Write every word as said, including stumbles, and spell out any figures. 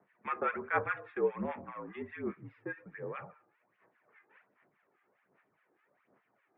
またルカはち章のにじゅういち節では、